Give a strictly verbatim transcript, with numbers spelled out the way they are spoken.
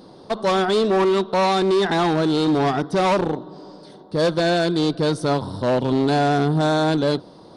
وأطعموا القانع والمعتر كذلك سخرناها لكم